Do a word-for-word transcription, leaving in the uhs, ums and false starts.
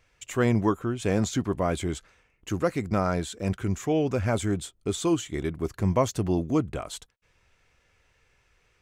train workers and supervisors to recognize and control the hazards associated with combustible wood dust.